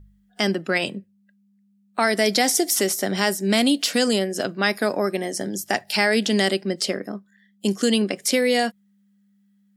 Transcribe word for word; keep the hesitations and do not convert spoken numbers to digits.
and the brain. Our digestive system has many trillions of microorganisms that carry genetic material, including bacteria,